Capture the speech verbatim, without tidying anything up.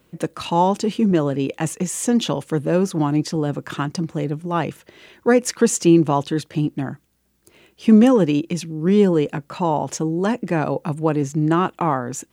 the call to humility as essential for those wanting to live a contemplative life, writes Christine Walters-Paintner. Humility is really a call to let go of what is not ours